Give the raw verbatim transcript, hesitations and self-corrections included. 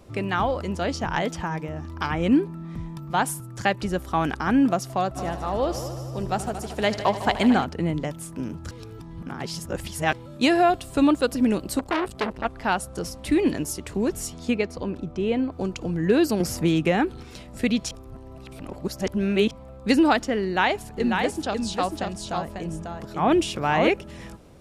genau in solche Alltage ein. Was treibt diese Frauen an, was fordert sie heraus und was hat sich vielleicht auch verändert in den letzten Na, ich sehr. Ihr hört fünfundvierzig Minuten Zukunft, den Podcast des Thünen-Instituts. Hier geht es um Ideen und um Lösungswege für die T- Wir sind heute live im Wissenschaftsfenster in Braunschweig.